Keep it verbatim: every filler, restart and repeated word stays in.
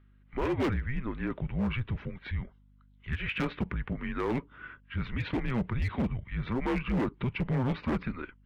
Máva-li víno nejakú dôležitú funkciu? Ježiš často pripomínal, že zmyslom jeho príchodu je zhromažďovať to, čo bolo roztratené.